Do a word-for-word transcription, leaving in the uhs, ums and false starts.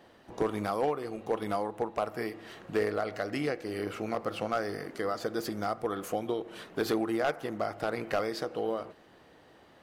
coordinadores, un coordinador por parte de la alcaldía, que es una persona de, que va a ser designada por el Fondo de Seguridad, quien va a estar en cabeza toda